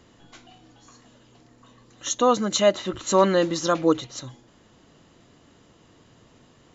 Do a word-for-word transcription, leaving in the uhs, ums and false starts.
что означает фрикционная безработица